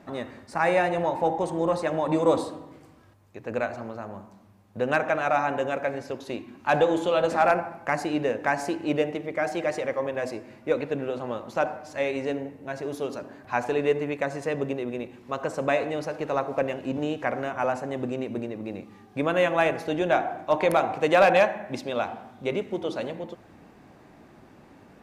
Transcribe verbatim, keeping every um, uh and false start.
Saya hanya mau fokus ngurus yang mau diurus. Kita gerak sama-sama. Dengarkan arahan, dengarkan instruksi. Ada usul, ada saran, kasih ide, kasih identifikasi, kasih rekomendasi. Yuk kita duduk sama. Ustaz, saya izin ngasih usul, Ustaz. Hasil identifikasi saya begini-begini. Maka sebaiknya Ustaz kita lakukan yang ini karena alasannya begini, begini, begini. Gimana yang lain? Setuju enggak? Oke Bang, kita jalan ya. Bismillah. Jadi putusannya putus.